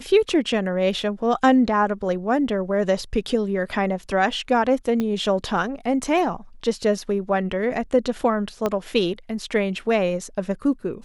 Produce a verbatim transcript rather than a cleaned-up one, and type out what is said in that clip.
Future generation will undoubtedly wonder where this peculiar kind of thrush got its unusual tongue and tail, just as we wonder at the deformed little feet and strange ways of a cuckoo.